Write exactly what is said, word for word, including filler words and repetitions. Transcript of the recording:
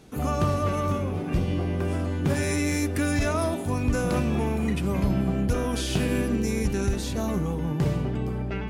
每一个摇晃的梦中都是你的笑容，